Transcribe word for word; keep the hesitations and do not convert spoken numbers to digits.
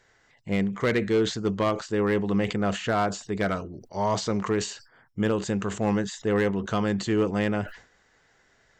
And credit goes to the Bucks. They were able to make enough shots. They got an awesome Chris Middleton performance. They were able to come into Atlanta